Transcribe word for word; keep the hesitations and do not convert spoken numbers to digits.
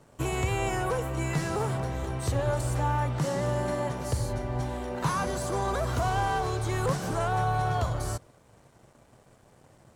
Here with you, just like this. I just wanna hold you close.